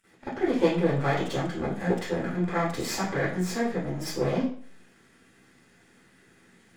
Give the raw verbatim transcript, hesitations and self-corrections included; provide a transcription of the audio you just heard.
A pretty thing to invite a gentleman out to an impromptu supper and serve him in this way.